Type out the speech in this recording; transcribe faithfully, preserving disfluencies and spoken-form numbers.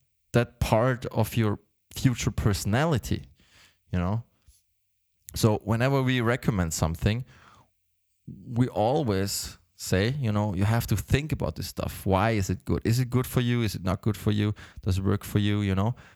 that part of your future personality, you know? So whenever we recommend something, we always say, you know, you have to think about this stuff. Why is it good? Is it good for you? Is it not good for you? Does it work for you? You know,